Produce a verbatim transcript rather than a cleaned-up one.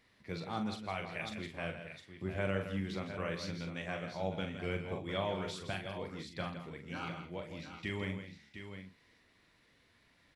Because on this podcast, we've had we've had our views on Bryson, and they haven't all been good, but we all respect what he's done for the game, what he's doing.